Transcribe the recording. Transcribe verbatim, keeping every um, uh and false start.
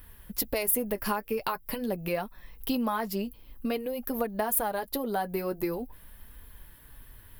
ਚ ਪੈਸੇ ਦਿਖਾ ਕੇ ਆਖਣ ਲੱਗਿਆ ਕੀ ਮਾਂ ਜੀ, ਮੈਨੂੰ ਇੱਕ ਵੱਡਾ ਸਾਰਾ ਝੋਲਾ ਦਿਓ ਦਿਓ.